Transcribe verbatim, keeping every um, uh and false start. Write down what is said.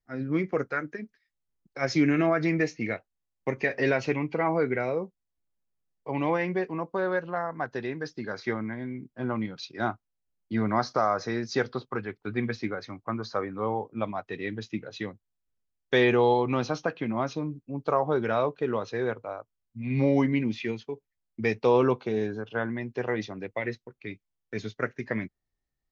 Es muy importante, así uno no vaya a investigar, porque el hacer un trabajo de grado, uno ve, inve- uno puede ver la materia de investigación en, en la universidad y uno hasta hace ciertos proyectos de investigación cuando está viendo la materia de investigación, pero no es hasta que uno hace un, un trabajo de grado que lo hace de verdad muy minucioso, ve todo lo que es realmente revisión de pares, porque eso es prácticamente.